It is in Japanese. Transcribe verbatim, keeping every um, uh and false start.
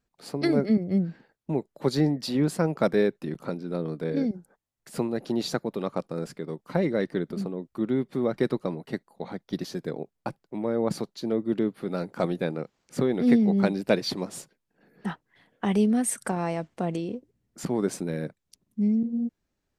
そんな、うんうんうん。もう個人自由参加でっていう感じなので、うん。そんな気にしたことなかったんですけど、海外来るとうん。そのグループ分けとかも結構はっきりしてて、お、あ、お前はそっちのグループなんかみたいな、そういうの結構うんうん。感じたりします。あ、ありますか、やっぱり。そうですね。うん。